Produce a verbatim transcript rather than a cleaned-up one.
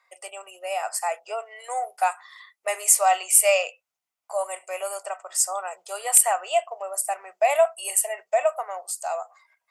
tenía una idea, o sea, yo nunca me visualicé con el pelo de otra persona. Yo ya sabía cómo iba a estar mi pelo y ese era el pelo que me gustaba.